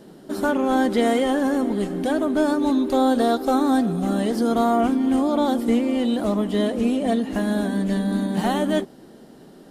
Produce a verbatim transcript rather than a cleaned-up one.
خرج يبغي الدرب منطلقا ويزرع النور في الأرجاء ألحانا. هذا